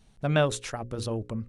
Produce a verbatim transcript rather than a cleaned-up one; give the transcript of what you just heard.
The mousetrap is open.